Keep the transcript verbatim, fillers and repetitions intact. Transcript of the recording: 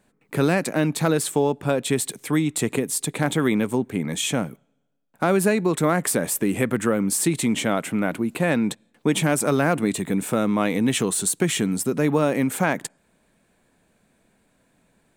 Colette and Telesphore purchased three tickets to Katerina Vulpina's show. I was able to access the Hippodrome's seating chart from that weekend, which has allowed me to confirm my initial suspicions that they were, in fact,